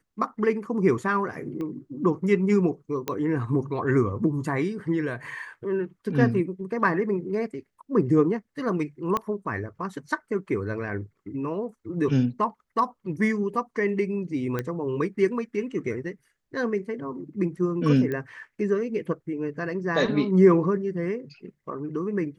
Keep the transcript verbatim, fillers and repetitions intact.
Bắc Bling không hiểu sao lại đột nhiên như một gọi như là một ngọn lửa bùng cháy như là ừ, thực ra Ừ. thì cái bài đấy mình nghe thì cũng bình thường nhé, tức là mình nó không phải là quá xuất sắc theo kiểu rằng là nó được Ừ. top top view top trending gì mà trong vòng mấy tiếng mấy tiếng kiểu kiểu như thế. Tức là mình thấy nó bình thường, có thể Ừ. là cái giới nghệ thuật thì người ta đánh Tại giá nó vì nhiều hơn như thế, còn đối với mình